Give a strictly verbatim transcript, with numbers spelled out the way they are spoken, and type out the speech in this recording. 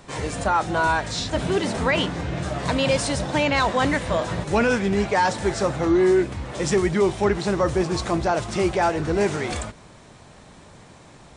is top notch. The food is great. I mean, it's just plain out wonderful. One of the unique aspects of Harur is that we do forty percent of our business comes out of takeout and delivery.